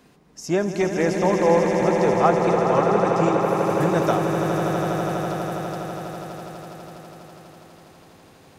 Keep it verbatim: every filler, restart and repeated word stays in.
CM के press note और मध्य भाग के ऑर्डर में थी भिन्नता।